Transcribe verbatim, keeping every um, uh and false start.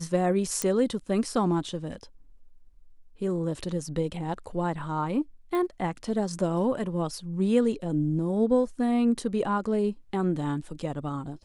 It's very silly to think so much of it." He lifted his big head quite high and acted as though it was really a noble thing to be ugly and then forget about it.